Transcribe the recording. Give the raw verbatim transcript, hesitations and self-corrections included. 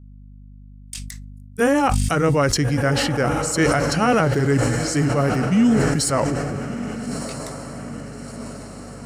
Ɗaya a raba ta gida shida sai a tara da rabi zai ba da biyu bisa uku.